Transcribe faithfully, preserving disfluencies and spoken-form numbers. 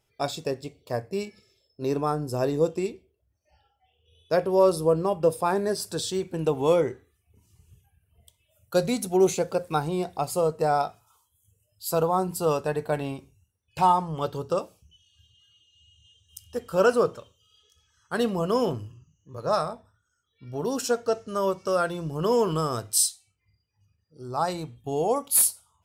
अशी त्याची ख्याती निर्माण झाली होती. That was one of the finest ship in the world. कधीच बुडू शकत नाही असं त्या सर्वांचं त्या ठिकाणी ठाम मत होतं. ते खरंच होतं. आणि म्हणून बघा, बुडू शकत नव्हतं आणि म्हणूनच लाईफ बोट्स